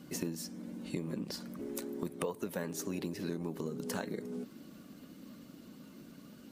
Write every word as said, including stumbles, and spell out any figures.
is humans, with both events leading to the removal of the tiger.